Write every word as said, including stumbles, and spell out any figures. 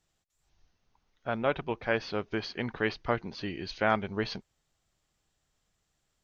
A notable case of this increased potency is found in recent